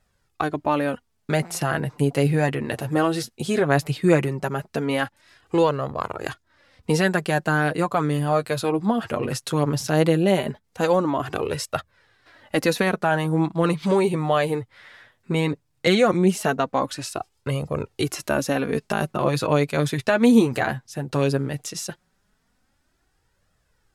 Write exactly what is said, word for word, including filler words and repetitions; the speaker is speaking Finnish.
aika paljon metsään, että niitä ei hyödynnetä. Meillä on siis hirveästi hyödyntämättömiä luonnonvaroja. Niin sen takia tämä jokamiehen oikeus on ollut mahdollista Suomessa edelleen, tai on mahdollista. Että jos vertaa niin kuin moniin muihin maihin, niin ei ole missään tapauksessa niin kuin itsestäänselvyyttä, että olisi oikeus yhtään mihinkään sen toisen metsissä.